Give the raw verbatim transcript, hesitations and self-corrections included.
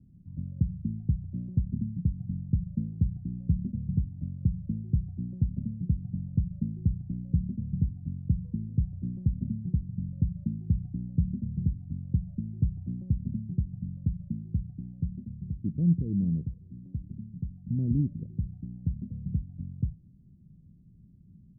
Степан Кайманов. Малютка.